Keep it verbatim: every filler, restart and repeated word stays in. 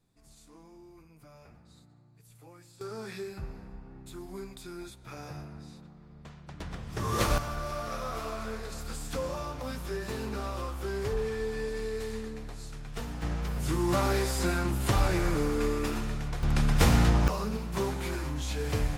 It's slow and vast, its voice a hymn to winter's past. Rise the storm within our veins, through ice and fire, unbroken chains.